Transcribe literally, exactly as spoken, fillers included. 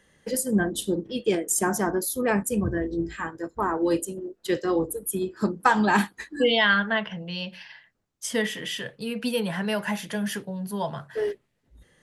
就是能存一点小小的数量进我的银行的话，我已经觉得我自己很棒啦。对呀，那肯定确实是因为毕竟你还没有开始正式工作嘛。对，